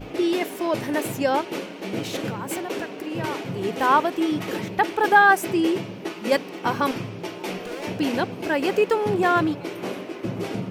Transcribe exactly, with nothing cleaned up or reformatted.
P F O धनस्य निष्कासनप्रक्रिया एतावती कष्टप्रदा अस्ति यत् अहम् इतोपि न प्रयतितुं यामि।